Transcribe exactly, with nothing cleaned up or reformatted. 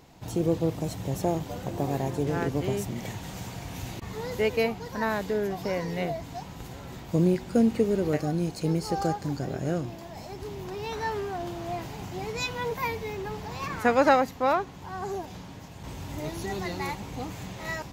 집어볼까 싶어서 아빠가 라지를 라지. 입어봤습니다. 네 개. 하나, 둘, 셋, 넷. 봄이 큰 튜브를 보더니 재밌을 것 같은가 봐요. 저거 사고 싶어? 어.